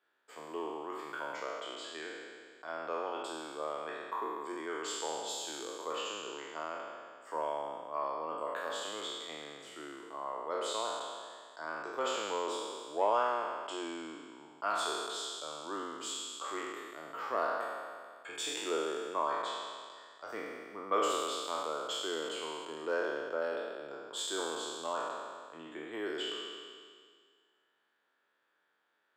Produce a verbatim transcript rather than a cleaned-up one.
from Low Roofing Contractors here, and I wanted to uh, make a quick video response to a question that we had from uh, one of our customers that came through our website. And the question was, why do attics and roofs creak and crack, particularly at night? I think most of us have had that experience where we've been laid in bed in the stillness of night and you can hear this